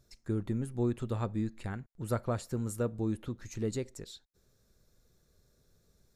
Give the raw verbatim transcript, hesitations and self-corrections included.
gördüğümüz boyutu daha büyükken uzaklaştığımızda boyutu küçülecektir.